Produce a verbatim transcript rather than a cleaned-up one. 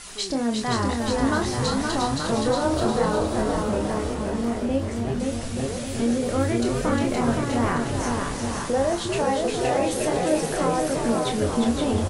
Stand back. You must cross the road about makes and in order to find out that, let us try to trace separate cause of nature with your faith.